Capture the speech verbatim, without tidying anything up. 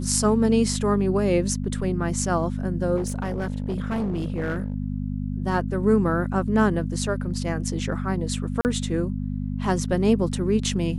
So many stormy waves between myself and those I left behind me here, that the rumor of none of the circumstances your highness refers to has been able to reach me.